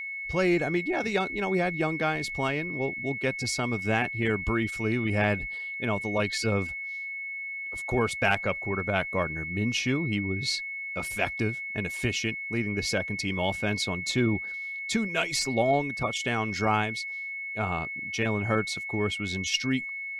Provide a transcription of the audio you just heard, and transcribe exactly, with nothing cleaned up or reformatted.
played. I mean, yeah, the young, you know, we had young guys playing. We'll we'll get to some of that here briefly. We had, you know, the likes of, of course, backup quarterback Gardner Minshew. He was effective and efficient, leading the second team offense on two two nice long touchdown drives. Uh, Jalen Hurts, of course, was in streak